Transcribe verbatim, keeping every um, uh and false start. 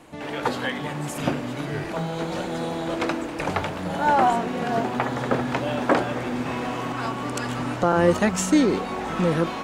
ไปแท็กซี่นี่ครับ